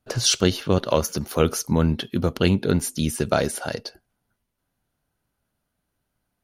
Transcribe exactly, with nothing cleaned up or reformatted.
altes Sprichwort aus dem Volksmund überbringt uns diese Weisheit.